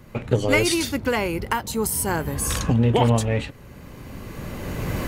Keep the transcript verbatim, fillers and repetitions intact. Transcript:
Lady of the Glade at your service. What?